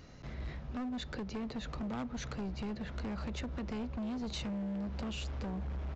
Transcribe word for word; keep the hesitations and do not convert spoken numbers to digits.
бабушка, дедушка, бабушка и дедушка. Я хочу подарить незачем, но то что.